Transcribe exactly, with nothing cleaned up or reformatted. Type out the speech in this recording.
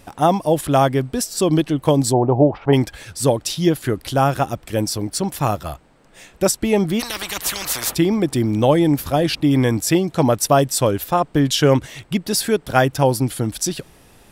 Armauflage bis zur Mittelkonsole hochschwingt, sorgt hier für klare Abgrenzung zum Fahrer. Das B M W-Navigationssystem mit dem neuen freistehenden zehn Komma zwei Zoll Farbbildschirm gibt es für dreitausendfünfzig Euro.